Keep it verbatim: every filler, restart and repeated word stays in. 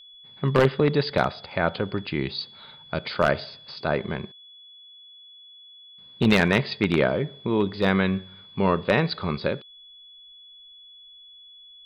and briefly discussed how to produce a trace statement. In our next video, we will examine more advanced concepts